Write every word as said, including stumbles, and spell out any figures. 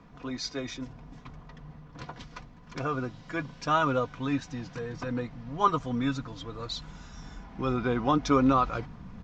police station. We're having a good time with our police these days. They make wonderful musicals with us, whether they want to or not. I